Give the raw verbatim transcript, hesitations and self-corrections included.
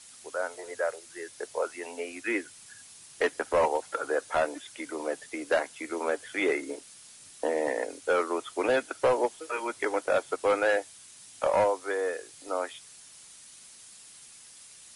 خودم یعنی در حوزه استفاده نیریز اتفاق افتاده. پنج کیلومتری ده کیلومتری این در رودخونه اتفاق افتاده بود که متاسفانه آب ناشی